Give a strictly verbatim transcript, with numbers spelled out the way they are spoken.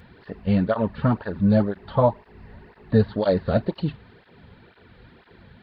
And Donald Trump has never talked this way. So I think he